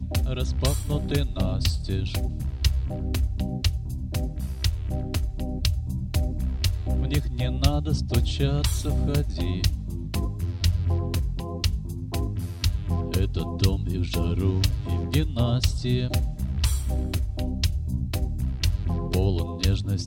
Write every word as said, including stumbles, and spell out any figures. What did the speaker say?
розпахнутий настіж. В них не надо стучаться, входи. Этот дом и в жару, и в ненастье полон нежности.